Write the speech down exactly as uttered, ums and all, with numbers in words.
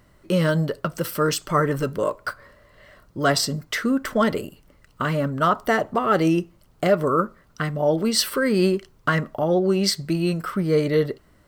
End of the first part of the book. Lesson two twenty. I am not that body, ever. I'm always free. I'm always being created.